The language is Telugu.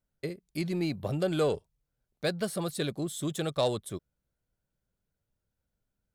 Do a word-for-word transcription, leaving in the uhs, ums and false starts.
ఇది మీ బంధంలో పెద్ద సమస్యలకు సూచన కావొచ్చు.